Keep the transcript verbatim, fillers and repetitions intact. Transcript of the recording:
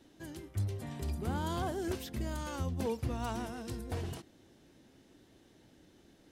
Babes cá, boba.